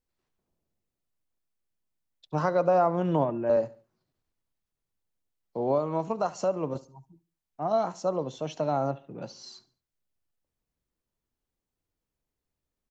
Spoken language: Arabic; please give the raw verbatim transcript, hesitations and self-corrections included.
في حاجة ضايعة منه ولا ايه؟ هو المفروض احسن له بس. اه احسن له بس هو اشتغل على نفسه بس.